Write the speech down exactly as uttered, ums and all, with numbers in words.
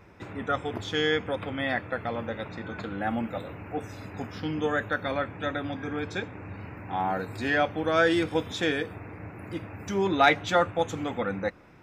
এটা হচ্ছে প্রথমে একটা কালার দেখাচ্ছি, এটা হচ্ছে লেমন কালার। উফ, খুব সুন্দর একটা কালারটার মধ্যে রয়েছে। আর যে আপুরাই হচ্ছে একটু লাইট চার্ট পছন্দ করেন, দেখ